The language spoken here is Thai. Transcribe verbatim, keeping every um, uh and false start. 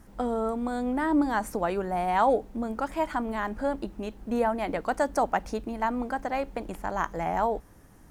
เออมึงหน้ามึงอะสวยอยู่แล้วมึงก็แค่ทำงานเพิ่มอีกนิดเดียวเนี่ยเดี๋ยวก็จะจบอาทิตย์นี้แล้วมึงก็จะได้เป็นอิสระแล้ว